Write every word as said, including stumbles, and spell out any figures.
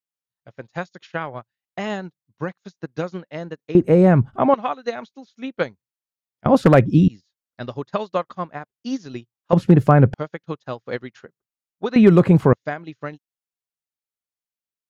a fantastic shower, and breakfast that doesn't end at eight a m I'm on holiday. I'm still sleeping. I also like ease, and the Hotels dot com app easily helps me to find a perfect hotel for every trip. Whether you're looking for a family-friendly